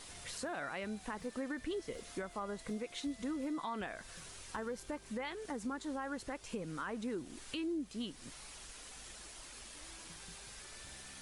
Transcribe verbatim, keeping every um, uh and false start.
Sir, I emphatically repeat it. Your father's convictions do him honor. I respect them as much as I respect him. I do. Indeed.